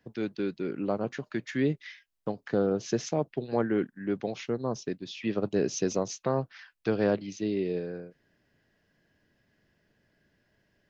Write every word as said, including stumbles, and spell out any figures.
de, de, de la nature que tu es. Donc, euh, c'est ça pour moi le, le bon chemin, c'est de suivre des- ses instincts, de réaliser. euh,